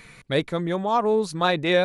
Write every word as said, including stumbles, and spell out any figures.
Make 'em your models, my dear.